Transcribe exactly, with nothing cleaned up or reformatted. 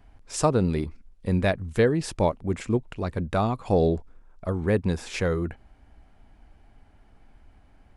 Suddenly, in that very spot which looked like a dark hole, a redness showed.